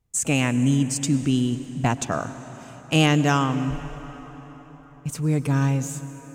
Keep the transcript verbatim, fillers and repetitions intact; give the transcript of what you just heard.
scan needs to be better. And um, it's weird, guys.